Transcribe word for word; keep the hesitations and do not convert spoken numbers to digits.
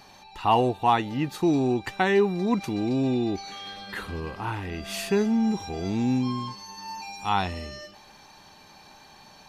桃花一簇开无主，可爱深红爱。